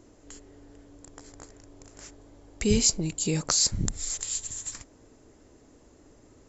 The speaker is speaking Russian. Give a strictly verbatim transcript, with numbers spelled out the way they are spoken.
песня кекс